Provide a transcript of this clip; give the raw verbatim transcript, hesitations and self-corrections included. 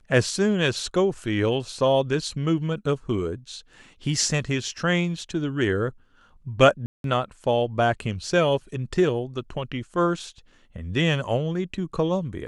As soon as Schofield saw this movement of Hood's, he sent his trains to the rear, but did not fall back himself until the twenty-first, and then only to Columbia.